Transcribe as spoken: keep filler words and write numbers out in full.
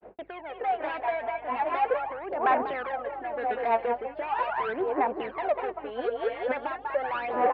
ពីថ្ងៃនេះដល់ពេលដែលគណៈបកគូដែលបានចូលរួមនៅក្នុងវេទិកាទេសចរអាស៊ានឆ្នាំពីរnghìnยี่สิบสองដែលបានធ្វើឡើង